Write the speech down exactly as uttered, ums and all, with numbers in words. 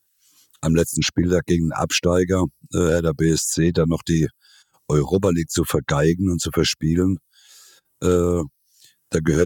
am letzten Spieltag gegen den Absteiger, äh, Hertha B S C, dann noch die Europa League zu vergeigen und zu verspielen. Äh, da gehört